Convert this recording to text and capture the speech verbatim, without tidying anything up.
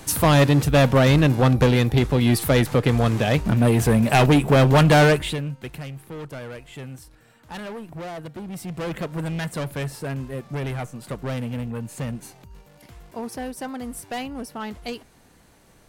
It's fired into their brain, and one billion people used Facebook in one day. Amazing. A week where One Direction became Four Directions, and a week where the B B C broke up with the Met Office, and it really hasn't stopped raining in England since. Also, someone in Spain was fined eight